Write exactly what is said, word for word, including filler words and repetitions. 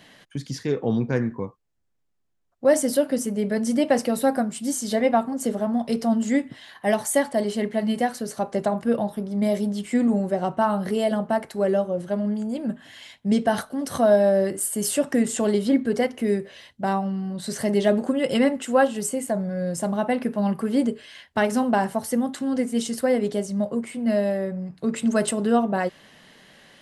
tout ce qui serait en montagne, quoi. Ouais, c'est sûr que c'est des bonnes idées parce qu'en soi, comme tu dis, si jamais par contre c'est vraiment étendu, alors certes, à l'échelle planétaire, ce sera peut-être un peu entre guillemets ridicule où on verra pas un réel impact ou alors euh, vraiment minime. Mais par contre, euh, c'est sûr que sur les villes, peut-être que bah, on, ce serait déjà beaucoup mieux. Et même, tu vois, je sais, ça me, ça me rappelle que pendant le Covid, par exemple, bah, forcément, tout le monde était chez soi, il y avait quasiment aucune, euh, aucune voiture dehors. Bah,